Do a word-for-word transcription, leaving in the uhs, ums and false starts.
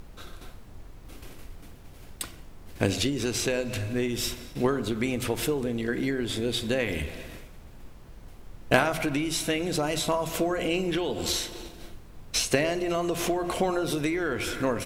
As Jesus said, these words are being fulfilled in your ears this day. After these things I saw four angels standing on the four corners of the earth, north,